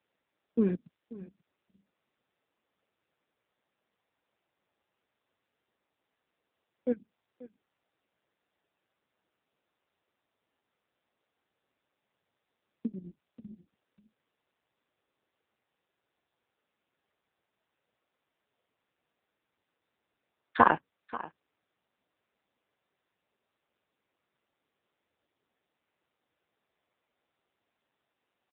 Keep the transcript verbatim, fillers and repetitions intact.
อืมอืมอืมอืมอืมอืมค่ะค่ะ